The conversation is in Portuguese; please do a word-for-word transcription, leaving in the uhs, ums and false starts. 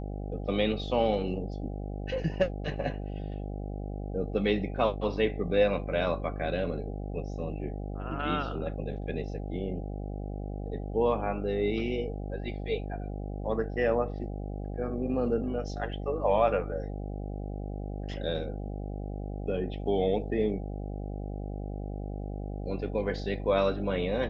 Eu também não sou um... Eu também causei problema pra ela pra caramba, né? Com função de, ah. de vício, né? Com dependência química. E porra, daí... Mas enfim, cara. Foda que ela fica me mandando mensagem toda hora, velho. É... Daí, tipo, ontem... Ontem eu conversei com ela de manhã.